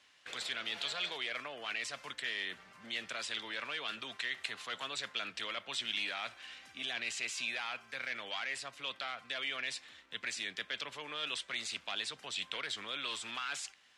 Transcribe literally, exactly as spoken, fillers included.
Cuestionamientos al gobierno, Vanessa, porque mientras el gobierno de Iván Duque, que fue cuando se planteó la posibilidad y la necesidad de renovar esa flota de aviones, el presidente Petro fue uno de los principales opositores, uno de los más